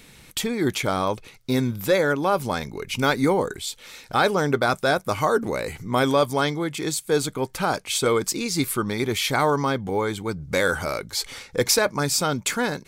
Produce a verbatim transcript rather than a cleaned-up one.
to your child in their love language, not yours. I learned about that the hard way. My love language is physical touch, so it's easy for me to shower my boys with bear hugs. Except my son Trent